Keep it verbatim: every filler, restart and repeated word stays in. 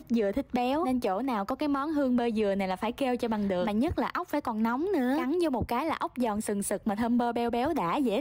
dừa thích béo nên chỗ nào có cái món hương bơ dừa này là phải kêu cho bằng được. Mà nhất là ốc phải còn nóng nữa, cắn vô một cái là ốc giòn sừng sực mà thơm bơ béo béo đã dễ